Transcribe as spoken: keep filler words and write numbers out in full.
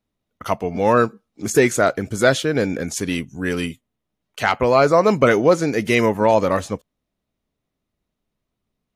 a couple more mistakes out in possession, and, and City really capitalized on them. But it wasn't a game overall that Arsenal